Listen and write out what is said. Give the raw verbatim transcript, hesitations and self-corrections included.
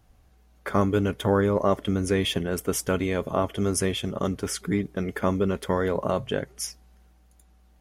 Combinatorial optimization is the study of optimization on discrete and combinatorial objects.